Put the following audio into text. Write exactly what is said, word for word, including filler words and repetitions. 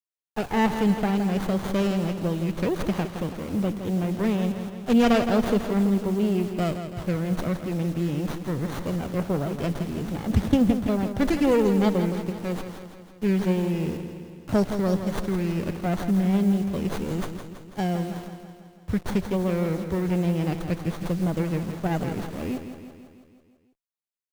I often find myself saying, like, well, you chose to have children, like, in my brain, and yet I also firmly believe that parents are human beings first, and that their whole identity is not being a parent, particularly mothers, because there's a cultural history across many places of particular burdening and expectations of mothers over fathers, right?